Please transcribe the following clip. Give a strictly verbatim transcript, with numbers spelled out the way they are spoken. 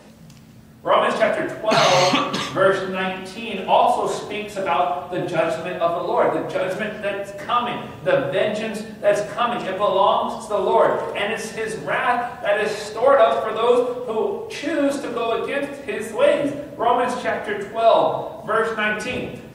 Romans chapter twelve, verse nineteen also speaks about the judgment of the Lord, the judgment that's coming, the vengeance that's coming. It belongs to the Lord, and it's His wrath that is stored up for those who choose to go against His ways. Romans chapter twelve, verse nineteen.